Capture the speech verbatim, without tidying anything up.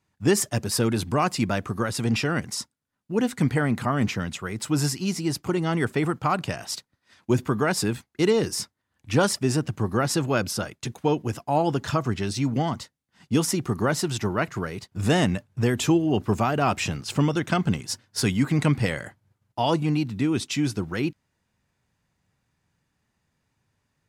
This episode is brought to you by Progressive Insurance. What if comparing car insurance rates was as easy as putting on your favorite podcast? With Progressive, it is. Just visit the Progressive website to quote with all the coverages you want. You'll see Progressive's direct rate, then their tool will provide options from other companies so you can compare. All you need to do is choose the rate.